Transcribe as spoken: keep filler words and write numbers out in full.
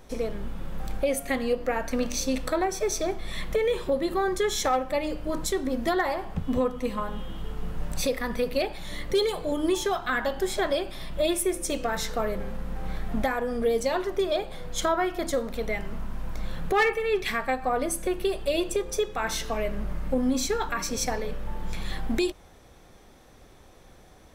স্থানীয় প্রাথমিক শিক্ষা শেষে তিনি হবিগঞ্জ সরকারি উচ্চ বিদ্যালয়ে ভর্তি হন। সেখান থেকে তিনি উনিশশো আটাত্তর সালে এইচএসসি পাশ করেন। দারুণ রেজাল্ট দিয়ে সবাইকে চমকে দেন। পরে তিনি ঢাকা কলেজ থেকে এইচএসসি পাশ করেন উনিশশো আশি সালে।